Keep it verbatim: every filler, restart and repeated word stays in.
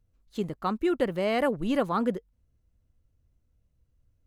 இந்த கம்ப்யூட்டர் வேற உயிரை வாங்குது.